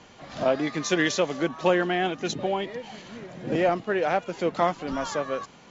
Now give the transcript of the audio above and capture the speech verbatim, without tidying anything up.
Uh, do you consider yourself a good player, man, at this point? Yeah, I'm pretty. I have to feel confident in myself at